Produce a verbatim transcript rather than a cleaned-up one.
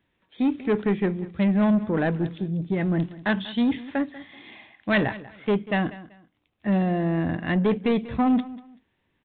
que je vous présente pour la boutique Diamond Archive. Voilà, c'est un, euh, un D P trente